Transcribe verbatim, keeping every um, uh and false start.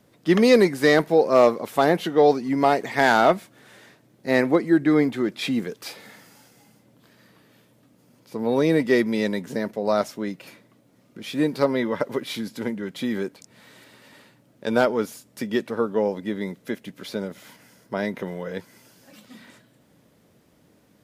Give me an example of a financial goal that you might have and what you're doing to achieve it. So Melina gave me an example last week, but she didn't tell me what, what she was doing to achieve it. And that was to get to her goal of giving fifty percent of my income away.